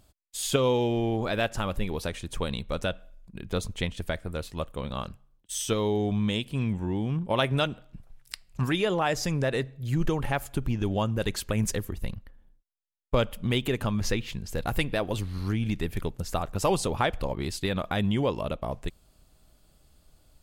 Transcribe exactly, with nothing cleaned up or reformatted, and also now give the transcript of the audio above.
So at that time, I think it was actually twenty, but that it doesn't change the fact that there's a lot going on. So making room, or like not realizing that it you don't have to be the one that explains everything, but make it a conversation instead. I think that was really difficult to start because I was so hyped, obviously, and I knew a lot about the